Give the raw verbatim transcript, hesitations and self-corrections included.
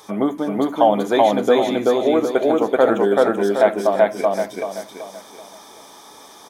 movement, movement colonization, colonization abilities, or the potential predators, predators, predators, predators,